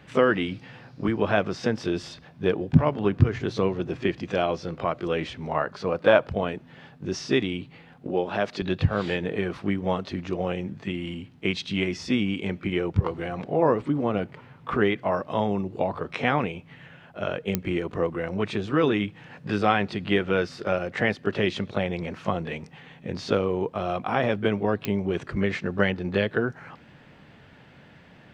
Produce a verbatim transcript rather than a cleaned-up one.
thirty, we will have a census that will probably push us over the fifty thousand population mark. So at that point, the city will have to determine if we want to join the H G A C M P O program or if we want to create our own Walker County uh, M P O program, which is really designed to give us uh, transportation planning and funding. And so uh, I have been working with Commissioner Brandon Decker